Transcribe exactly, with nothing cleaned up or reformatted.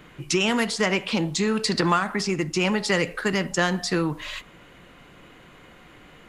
damage that it can do to democracy, the damage that it could have done to